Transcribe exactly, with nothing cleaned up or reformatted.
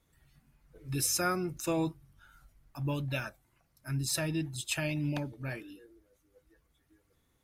The sun thought about that, and decided to shine more brightly.